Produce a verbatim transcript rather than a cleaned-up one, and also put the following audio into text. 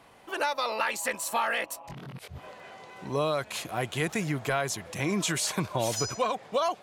Even have a license for it. Look, I get that you guys are dangerous and all, but whoa, whoa!